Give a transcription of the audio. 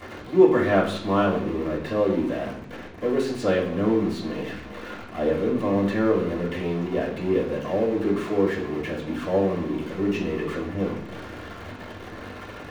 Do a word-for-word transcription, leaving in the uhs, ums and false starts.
You will perhaps smile at me when I tell you that, ever since I have known this man, I have involuntarily entertained the idea that all the good fortune which has befallen me originated from him.